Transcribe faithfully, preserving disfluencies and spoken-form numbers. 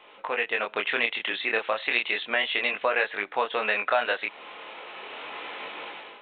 call it an opportunity to see the facilities mentioned in various reports on the Nkandla